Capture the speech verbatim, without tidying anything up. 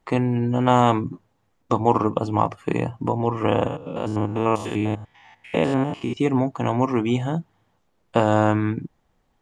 ممكن إن أنا بامُر بأزمة عاطفية، بامُر بأزمة دراسية، في أزمات كتير ممكن أمُر بيها. آمم